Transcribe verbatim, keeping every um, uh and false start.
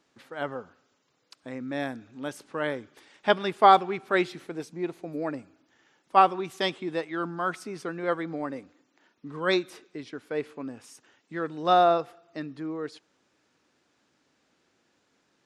forever. Amen. Let's pray. Heavenly Father, we praise you for this beautiful morning. Father, we thank you that your mercies are new every morning. Great is your faithfulness. Your love endures